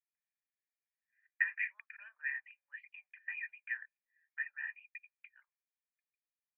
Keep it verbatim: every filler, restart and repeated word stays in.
Actual programming was entirely done by Ravi Pinto.